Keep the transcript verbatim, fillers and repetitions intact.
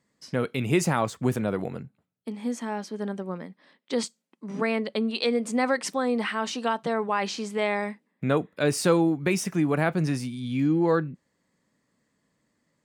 No, in his house with another woman. In his house with another woman. Just random. And, you, and it's never explained how she got there, why she's there. Nope. Uh, so basically what happens is you are...